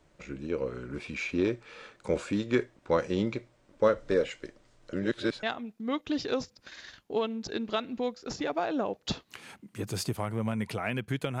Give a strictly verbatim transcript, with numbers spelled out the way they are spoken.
je veux dire le fichier config.inc.php. Lehramt möglich ist und in Brandenburg ist sie aber erlaubt. Jetzt ist die Frage, wenn man eine kleine Python hat,